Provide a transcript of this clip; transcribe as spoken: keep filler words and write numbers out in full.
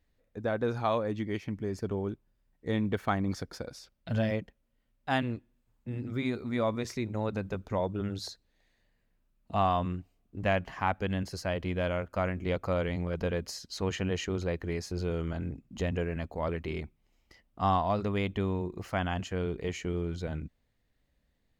that is how education plays a role in defining success. Right. And we we obviously know that the problems um, that happen in society that are currently occurring, whether it's social issues like racism and gender inequality, uh, all the way to financial issues and